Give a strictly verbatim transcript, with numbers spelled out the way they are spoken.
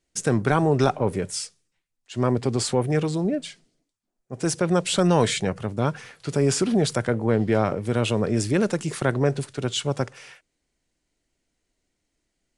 Jestem bramą dla owiec. Czy mamy to dosłownie rozumieć? No to jest pewna przenośnia, prawda? Tutaj jest również taka głębia wyrażona. Jest wiele takich fragmentów, które trzeba tak